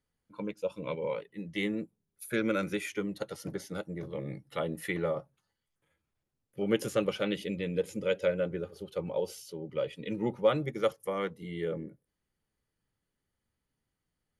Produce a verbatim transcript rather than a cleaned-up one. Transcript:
Comic-Sachen, aber in den Filmen an sich stimmt, hat das ein bisschen, hatten die so einen kleinen Fehler, womit es dann wahrscheinlich in den letzten drei Teilen dann wieder versucht haben auszugleichen. In Rogue One, wie gesagt, war die ähm,